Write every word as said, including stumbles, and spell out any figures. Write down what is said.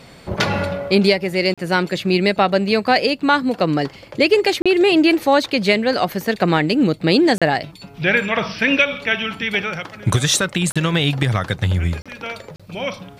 India के ज़ेर इंतजाम कश्मीर में पाबंदियों का एक माह मुकम्मल, लेकिन कश्मीर में इंडियन फौज के जनरल ऑफिसर कमांडिंग मुतमईन नजर आए। गुज़िश्ता तीस दिनों में एक भी हलाकत नहीं हुई।